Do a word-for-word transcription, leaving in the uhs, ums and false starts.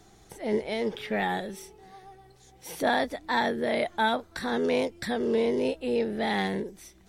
and interests, such as the upcoming community events